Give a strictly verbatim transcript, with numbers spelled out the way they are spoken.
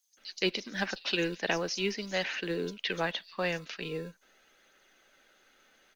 They didn't have a clue that I was using their flu to write a poem for you.